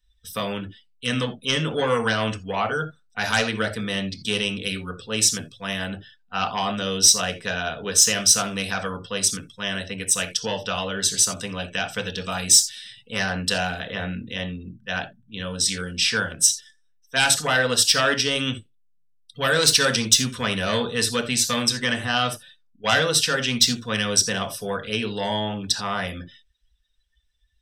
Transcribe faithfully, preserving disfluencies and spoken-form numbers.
phone in the in or around water, I highly recommend getting a replacement plan uh, on those. Like uh, with Samsung, they have a replacement plan. I think it's like twelve dollars or something like that for the device, and uh, and and that, you know, is your insurance. Fast wireless charging, wireless charging two point oh is what these phones are going to have. Wireless charging two point oh has been out for a long time.